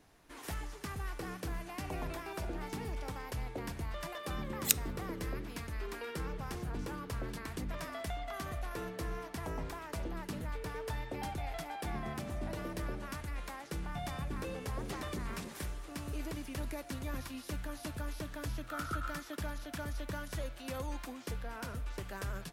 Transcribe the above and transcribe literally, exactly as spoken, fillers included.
Shake on, shake on, shake on, shake on, shake on, shake on, shake on, shake on, shake your uku, shake on, shake on.